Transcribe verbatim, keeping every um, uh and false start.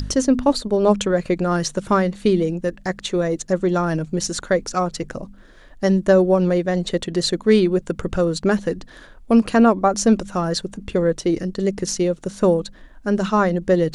'Tis impossible not to recognise the fine feeling that actuates every line of Missus Craik's article, and though one may venture to disagree with the proposed method, one cannot but sympathise with the purity and delicacy of the thought and the high nobility